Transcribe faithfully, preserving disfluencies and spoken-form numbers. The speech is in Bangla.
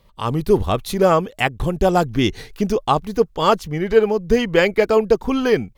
আমি তো ভাবছিলাম এক ঘন্টা লাগবে, কিন্তু আপনি তো পাঁচ মিনিটের মধ্যেই ব্যাঙ্ক অ্যাকাউন্টটা খুললেন!